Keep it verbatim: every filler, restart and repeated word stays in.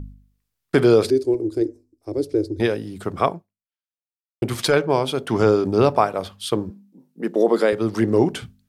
bevæget os lidt rundt omkring arbejdspladsen her i København. Men du fortalte mig også, at du havde medarbejdere, som vi bruger begrebet remote,